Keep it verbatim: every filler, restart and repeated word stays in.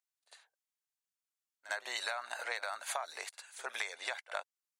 När bilen redan fallit förblev hjärtat